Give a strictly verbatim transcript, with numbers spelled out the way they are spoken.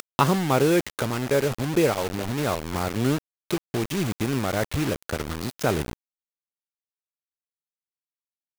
अहम मराठ कमांडर हंबीराव मोहनी आवमारनं तो फौजी हितील मराठी लष्करमध्ये चालवली.